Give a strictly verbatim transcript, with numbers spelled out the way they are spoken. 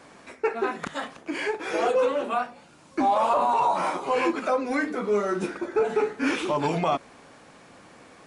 Ah, tu não vai. Ah, o maluco tá muito gordo. Falou uma.